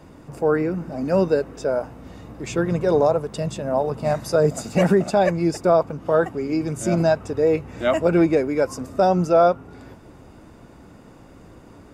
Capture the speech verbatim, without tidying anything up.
for you. I know that uh, you're sure going to get a lot of attention at all the campsites and every time you stop and park. We've even seen yeah. that today. Yep. What do we get? We got some thumbs up.